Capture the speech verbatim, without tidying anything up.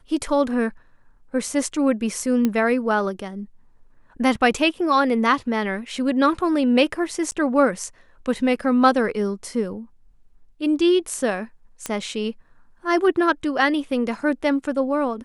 He told her her sister would be soon very well again, that by taking on in that manner she would not only make her sister worse, but make her mother ill too. "Indeed, sir," says she, "I would not do anything to hurt them for the world.